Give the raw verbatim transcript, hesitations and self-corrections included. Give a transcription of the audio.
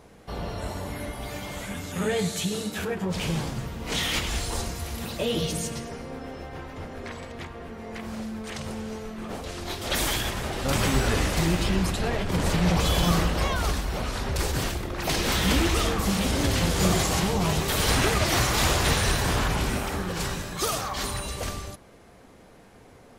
Red team triple kill. Aced. Blue team's turret has been destroyed. Blue team's inhibitor has been destroyed.